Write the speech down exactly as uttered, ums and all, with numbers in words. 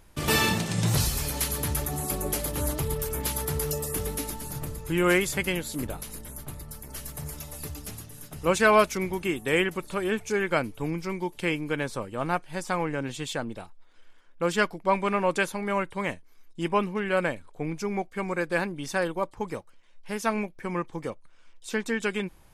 브이오에이 세계뉴스입니다. 러시아와 중국이 내일부터 일주일간 동중국해 인근에서 연합 해상훈련을 실시합니다. 러시아 국방부는 어제 성명을 통해 이번 훈련에 공중 목표물에 대한 미사일과 포격, 해상 목표물 포격, 실질적인